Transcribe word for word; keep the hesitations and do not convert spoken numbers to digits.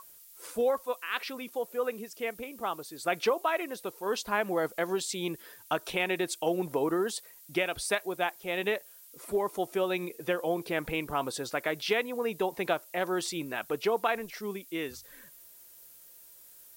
for, for actually fulfilling his campaign promises. Like, Joe Biden is the first time where I've ever seen a candidate's own voters get upset with that candidate for fulfilling their own campaign promises. Like, I genuinely don't think I've ever seen that. But Joe Biden truly is